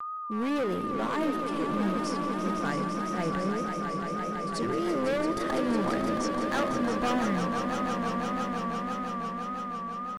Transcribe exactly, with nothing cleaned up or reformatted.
really live kittens by title, three little tiny ones out in the barn.